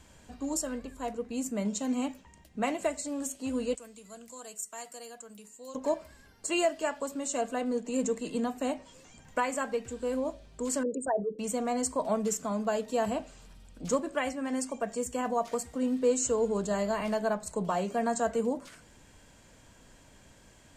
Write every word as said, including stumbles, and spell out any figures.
To seventy five rupees mention है। Manufacturing इसकी हुई है ट्वेंटी वन को और एक्सपायर करेगा ट्वेंटी फोर को। थ्री ईयर की आपको इसमें शेल्फ लाइफ मिलती है जो कि इनफ है। प्राइस आप देख चुके हो टू सेवेंटी फाइव रुपीज है। मैंने इसको ऑन डिस्काउंट बाय किया है। जो भी प्राइस में मैंने इसको परचेज किया है वो आपको स्क्रीन पे शो हो जाएगा। एंड अगर आप इसको बाय करना चाहते हो